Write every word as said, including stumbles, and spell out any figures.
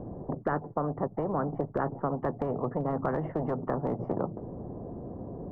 প্ল্যাটফর্মটাতে, মঞ্চের প্ল্যাটফর্মটাতে অভিনয় করার সুযোগটা হয়েছিল।